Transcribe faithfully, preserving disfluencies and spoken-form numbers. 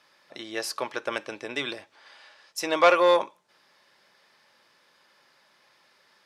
y es completamente entendible. Sin embargo,